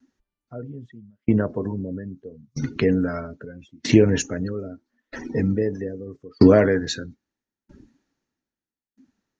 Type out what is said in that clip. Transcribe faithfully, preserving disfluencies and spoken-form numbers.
¿Alguien se imagina por un momento que en la Transición española, en vez de Adolfo Suárez de Santander,